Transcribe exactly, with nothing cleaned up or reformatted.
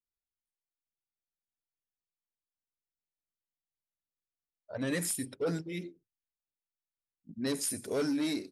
انا نفسي تقول لي نفسي تقول لي